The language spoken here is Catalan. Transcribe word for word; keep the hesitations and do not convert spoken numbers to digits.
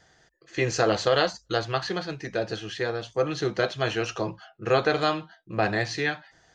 Fins aleshores, les màximes entitats associades foren ciutats majors com Rotterdam, Venècia